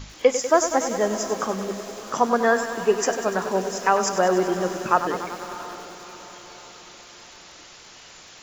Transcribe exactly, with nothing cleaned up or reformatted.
Its first residents were com commoners evicted from their homes elsewhere within the Republic.